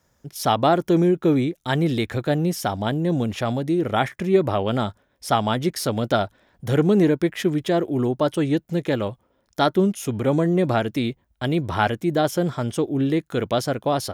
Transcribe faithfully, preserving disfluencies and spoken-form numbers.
साबार तमीळ कवी आनी लेखकांनी सामान्य मनशामदीं राश्ट्रीय भावना, सामाजीक समता, धर्मनिरपेक्ष विचार उलोवपाचो यत्न केलो, तातूंत सुब्रमण्य भारती आनी भारतीदासन हांचो उल्लेख करपासारको आसा.